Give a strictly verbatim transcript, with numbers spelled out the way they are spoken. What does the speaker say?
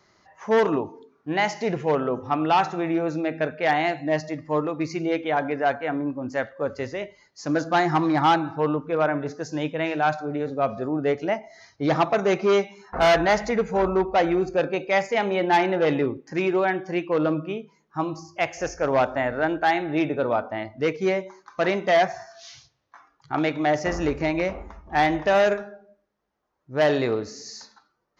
For loop, nested for loop हम last videos में करके आए हैं, नेस्टेड फोर लूप, इसीलिए कि आगे जाके हम इन कॉन्सेप्ट को अच्छे से समझ पाए। हम यहाँ फोर लूप के बारे में डिस्कस नहीं करेंगे, लास्ट वीडियोस को आप जरूर देख लें। यहाँ पर देखिए नेस्टेड फोर लूप का यूज करके कैसे हम ये nine value three row and three column की हम एक्सेस करवाते हैं, रन टाइम रीड करवाते हैं। देखिए प्रिंट एफ, हम एक मैसेज लिखेंगे एंटर वैल्यूज,